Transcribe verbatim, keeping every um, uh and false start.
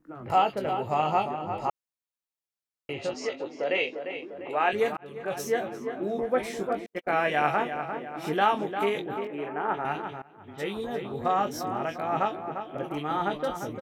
धातलगुहाः देशस्य उत्तरे ग्वालियर दुर्गस्य पूर्वशुभत्यकायाः शिलामुखे उत्कीर्णाः जैन गुहा स्मारकाः प्रतिमाः च सन्ति।